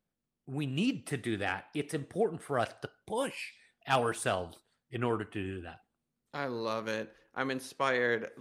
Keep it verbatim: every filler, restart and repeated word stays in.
we need to do that. It's important for us to push ourselves in order to do that. I love it. I'm inspired.